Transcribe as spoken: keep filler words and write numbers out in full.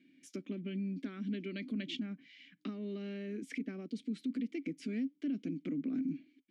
takhle vlní táhne do nekonečna, ale schytává to spoustu kritiky. Co je teda ten problém?